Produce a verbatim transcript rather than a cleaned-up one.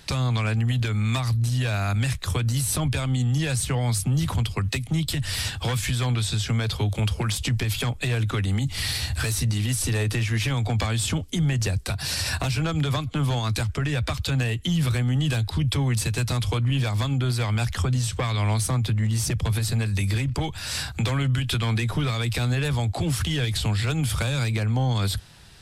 Dans la nuit de mardi à mercredi, sans permis ni assurance ni contrôle technique, refusant de se soumettre au contrôle stupéfiant et alcoolémie. Récidiviste, il a été jugé en comparution immédiate. Un jeune homme de vingt-neuf ans interpellé à Parthenay, ivre et muni d'un couteau. Il s'était introduit vers vingt-deux heures mercredi soir dans l'enceinte du lycée professionnel des Grippeaux, dans le but d'en découdre avec un élève en conflit avec son jeune frère, également